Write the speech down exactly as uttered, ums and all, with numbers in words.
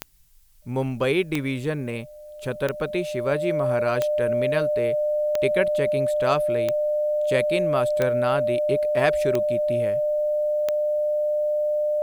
Mumbai division ਨੇ ਛਤਰਪਤੀ ਸ਼ਿਵਾਜੀ ਮਹਾਰਾਜ terminal ਤੇ ticket checking staff ਲਈ ਚੈਕ ਇਨ ਮਾਸਟਰ ਨਾਂ ਦੀ ਇੱਕ ਐਪ ਸ਼ੁਰੂ ਕੀਤੀ ਹੈ।